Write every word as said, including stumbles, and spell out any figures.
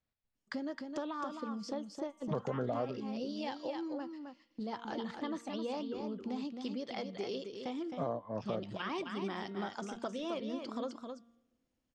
كانت طالعة في المسلسل رقم بتاعها ان العدد. هي ام لا لخمس عيال وابنها الكبير قد ايه، فاهم؟ اه اه يعني فاهم. وعادي، ما, ما اصل طبيعي ان انتوا خلاص